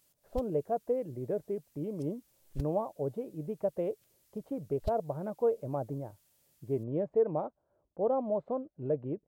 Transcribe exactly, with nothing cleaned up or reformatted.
ᱥᱚᱱ ᱞᱮᱠᱟᱛᱮ leadership team ᱤᱧ ᱱᱚᱣᱟ ᱚᱡᱮ ᱤᱫᱤ ᱠᱟᱛᱮ ᱠᱤᱪᱷᱤ ᱵᱮᱠᱟᱨ ᱵᱟᱦᱟᱱᱟ ᱠᱚ ᱮᱢᱟᱫᱤᱧᱟ ᱡᱮ ᱱᱤᱭᱟᱹ ᱥᱮᱨᱢᱟ ᱯᱚᱨᱟᱢᱚᱥᱚᱱ ᱞᱟᱹᱜᱤᱫ